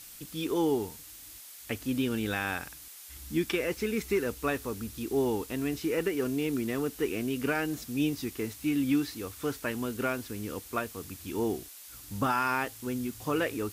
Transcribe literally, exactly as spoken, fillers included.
B T O. I kidding only lah. You can actually still apply for B T O, and when she added your name, you never take any grants, means you can still use your first timer grants when you apply for B T O. But when you collect your